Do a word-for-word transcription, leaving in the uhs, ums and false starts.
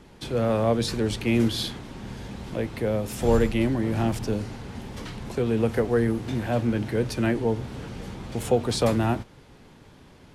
Uh, obviously, there's games like uh, Florida game where you have to clearly look at where you, you haven't been good. Tonight, we'll we'll focus on that.